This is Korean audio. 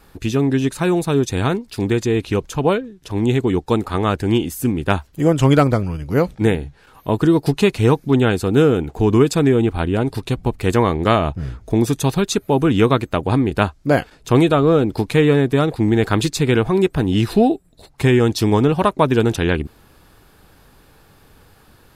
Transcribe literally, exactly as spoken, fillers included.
비정규직 사용 사유 제한, 중대재해 기업 처벌, 정리해고 요건 강화 등이 있습니다. 이건 정의당 당론이고요. 네. 어, 그리고 국회 개혁 분야에서는 고 노회찬 의원이 발의한 국회법 개정안과 음. 공수처 설치법을 이어가겠다고 합니다. 네. 정의당은 국회의원에 대한 국민의 감시 체계를 확립한 이후 국회의원 증언을 허락받으려는 전략입니다.